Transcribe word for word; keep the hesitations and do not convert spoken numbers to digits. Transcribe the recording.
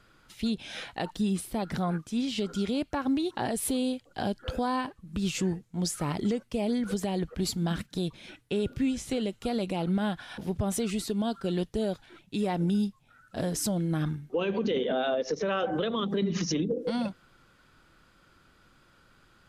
fille euh, qui s'agrandit, je dirais. Parmi euh, ces euh, trois bijoux, Moussa, lequel vous a le plus marqué? Et puis, c'est lequel également vous pensez justement que l'auteur y a mis euh, son âme? Bon, écoutez, euh, ce sera vraiment très difficile. Mm.